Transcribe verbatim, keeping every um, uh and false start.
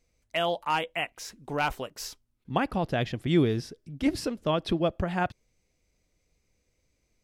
L I X, Graflix. My call to action for you is give some thought to what perhaps